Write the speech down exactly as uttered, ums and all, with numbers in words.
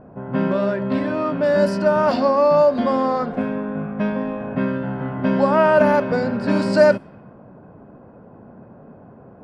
But you missed a whole month. What happened to September?